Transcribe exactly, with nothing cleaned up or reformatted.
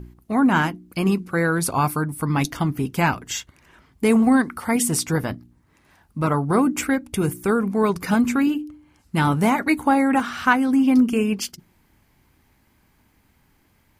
or not, any prayers offered from my comfy couch. They weren't crisis-driven. But a road trip to a third-world country? Now that required a highly engaged